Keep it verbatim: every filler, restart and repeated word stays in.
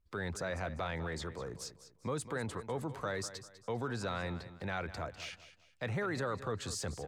experience I had buying razor blades. Most brands were overpriced, overdesigned, and out of touch. At Harry's, our approach is simple.